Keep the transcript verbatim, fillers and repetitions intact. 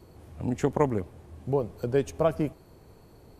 Am nicio problemă. Bun, deci, practic,